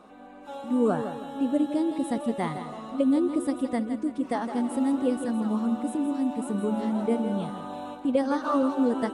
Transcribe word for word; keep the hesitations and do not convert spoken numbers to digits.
dua. Diberikan kesakitan. Dengan kesakitan itu kita akan senantiasa memohon kesembuhan-kesembuhan darinya. Tidaklah Allah meletakkan